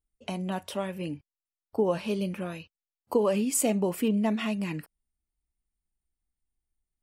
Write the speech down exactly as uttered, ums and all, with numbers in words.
and Not Driving của Helen Roy. Cô ấy xem bộ phim năm hai nghìn